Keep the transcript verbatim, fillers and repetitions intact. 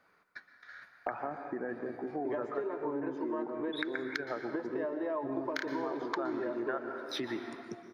aha birajya guhura Gastela Goeres Mark Berries beste aldea okupatu no eskubideak kibi